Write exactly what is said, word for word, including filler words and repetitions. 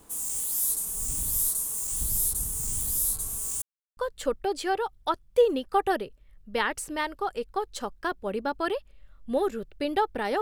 ଏକ ଛୋଟ ଝିଅର ଅତି ନିକଟରେ ବ୍ୟାଟ୍ସମ୍ୟାନ୍‌ଙ୍କ ଏକ ଛକ୍କା ପଡ଼ିବା ପରେ ମୋ ହୃତ୍‌ପିଣ୍ଡ ପ୍ରାୟ